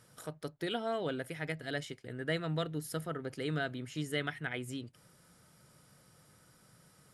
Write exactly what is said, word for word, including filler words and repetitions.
خططت لها ولا في حاجات قلشت؟ لان دايما برضو السفر بتلاقيه ما بيمشيش زي ما احنا عايزين.